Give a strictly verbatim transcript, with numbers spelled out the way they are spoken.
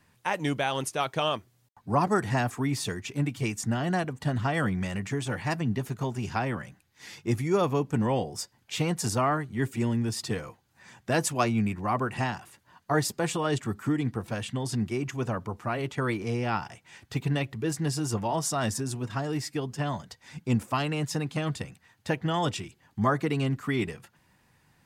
at new balance dot com. Robert Half research indicates nine out of ten hiring managers are having difficulty hiring. If you have open roles, chances are you're feeling this too. That's why you need Robert Half. Our specialized recruiting professionals engage with our proprietary A I to connect businesses of all sizes with highly skilled talent in finance and accounting, technology, marketing, and creative.